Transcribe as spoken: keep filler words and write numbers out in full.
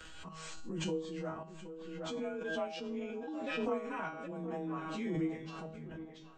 rejoices round. Do you know there's actually a way out when men like you begin to compliment